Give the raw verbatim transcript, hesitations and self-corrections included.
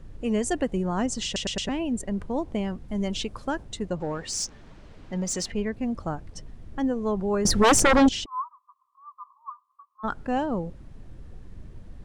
Elizabeth Eliza shook the reins and pulled them, and then she clucked to the horse, and Missus Peterkin clucked, and the little boys whistled and shouted, but still the horse would not go.